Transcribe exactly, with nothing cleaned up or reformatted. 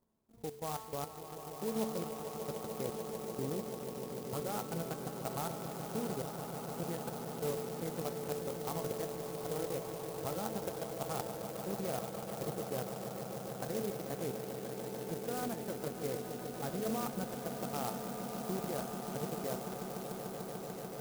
ಹುಕ್ವಾ ಅಥವಾ ಪೂರ್ವಕಲ್ಪಕ್ಕೆ ಇವು ಭಗ ಅನ್ನತಕ್ಕಂತಹ ಸೂರ್ಯ ಸೂರ್ಯ ವಿಶೇಷವಾಗಿರ್ತಕ್ಕಂಥ ನಾಮಗಳಿದೆ. ಅದರೊಳಗೆ ಭಗ ಅನ್ನತಕ್ಕಂತಹ ಸೂರ್ಯ ಪರಿಸ್ಥಿತಿಯಾದ ಅದೇ ರೀತಿಯಾಗಿ ಚಿತ್ರ ನಕ್ಷತ್ರಕ್ಕೆ ಅಧಿಯಮ ಅನ್ನತಕ್ಕಂತಹ ಸೂರ್ಯ ಅಧಿಪತಿಯಾದ